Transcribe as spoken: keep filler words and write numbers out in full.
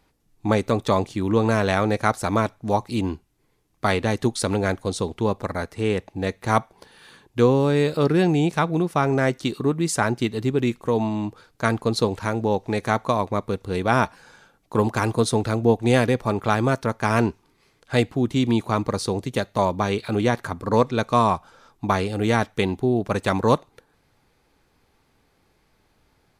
ไม่ต้องจองคิวล่วงหน้าแล้วนะครับสามารถ walk in ไปได้ทุกสำนักงานขนส่งทั่วประเทศนะครับโดยเรื่องนี้ครับคุณผู้ฟังนายจิรุตวิสารจิตอธิบดีกรมการขนส่งทางบกนะครับก็ออกมาเปิดเผยว่ากรมการขนส่งทางบกเนี่ยได้ผ่อนคลายมาตรการให้ผู้ที่มีความประสงค์ที่จะต่อใบอนุญาตขับรถแล้วก็ใบอนุญาตเป็นผู้ประจำรถ